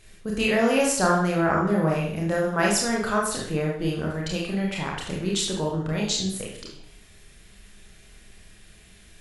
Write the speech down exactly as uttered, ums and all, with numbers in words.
With the earliest dawn they were on their way, and though the mice were in constant fear of being overtaken or trapped, they reached the golden branch in safety.